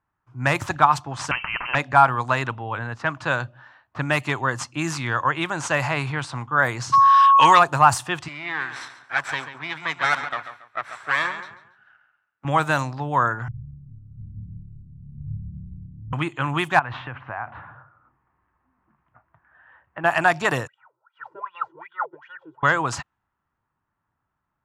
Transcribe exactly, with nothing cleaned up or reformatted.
make the gospel simple, make God relatable, in an attempt to, to make it where it's easier, or even say, hey, here's some grace. Over like the last fifty years, I'd say we have made God a, a friend more than Lord. And, we, and we've got to shift that. And I, and I get it. Where it was